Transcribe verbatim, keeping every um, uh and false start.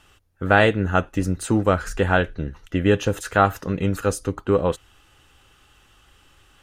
Weiden hat diesen Zuwachs gehalten, die Wirtschaftskraft und Infrastruktur aus